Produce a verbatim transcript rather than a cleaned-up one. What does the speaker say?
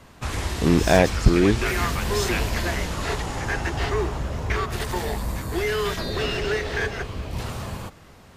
in Act three.